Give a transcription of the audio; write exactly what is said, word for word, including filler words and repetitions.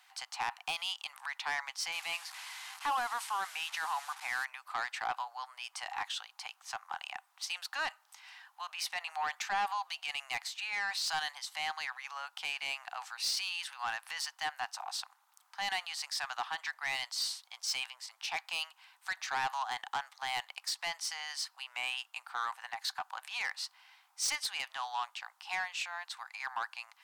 to tap any in retirement savings. However, for a major home repair or new car travel, we'll need to actually take some money out. Seems good. We'll be spending more on travel beginning next year. Son and his family are relocating overseas. We want to visit them. That's awesome. Plan on using some of the hundred grand in, in savings and checking for travel and unplanned expenses we may incur over the next couple of years. Since we have no long-term care insurance, we're earmarking